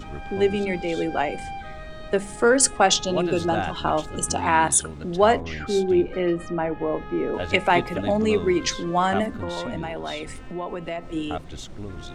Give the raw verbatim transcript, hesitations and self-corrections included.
living your daily life, the first question in good mental health is to ask, what truly is my worldview? If I could only reach one goal in my life, what would that be?